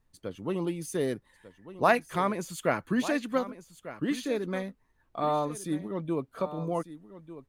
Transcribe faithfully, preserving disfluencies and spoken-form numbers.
Special William Lee said, William like, Lee comment, said, and subscribe. Appreciate like, you, brother. And subscribe. Appreciate, Appreciate it, man. Uh, let's see. We're gonna do a couple uh, more. We're gonna do a